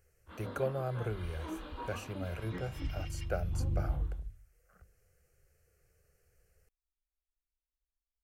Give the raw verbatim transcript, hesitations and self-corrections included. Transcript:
Digon o amrywiaeth, felly mae rhywbeth at dant bawb.